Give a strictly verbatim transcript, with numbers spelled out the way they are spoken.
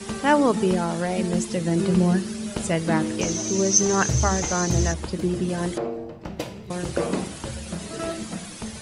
"That will be all right, Mister Ventimore," said Rapkin, who was not far gone enough to be beyond or go.